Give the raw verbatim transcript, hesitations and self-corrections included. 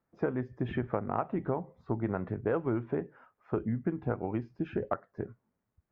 Rechtssozialistische Fanatiker, sogenannte Werwölfe, verüben terroristische Akte.